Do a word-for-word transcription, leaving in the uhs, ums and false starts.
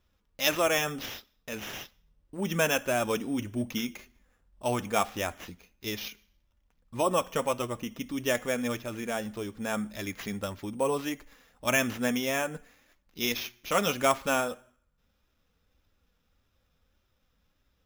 ez a Rams, ez úgy menetel, vagy úgy bukik, ahogy Goff játszik. És vannak csapatok, akik ki tudják venni, hogyha az irányítójuk nem elit szinten futballozik. A Rams nem ilyen, és sajnos Goffnál